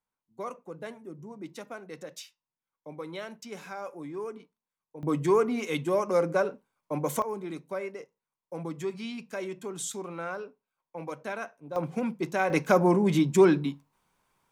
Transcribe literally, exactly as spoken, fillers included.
gorko dañɗo duuɓi capanɗe tati ombo nyanti ha o yooɗi, ombo jooɗi e jooɗorgal, ombo fawdiri koyɗe, ombo jogii kayitol surnal, ombo tara ngam humpitade kabaruuji julɗi.